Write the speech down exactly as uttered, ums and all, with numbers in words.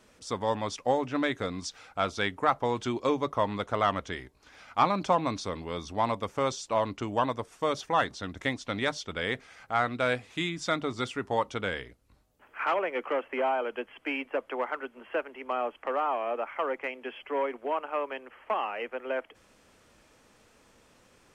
of almost all Jamaicans as they grapple to overcome the calamity. Alan Tomlinson was one of the first on to one of the first flights into Kingston yesterday, and uh, he sent us this report today. Howling across the island at speeds up to one hundred seventy miles per hour, the hurricane destroyed one home in five and left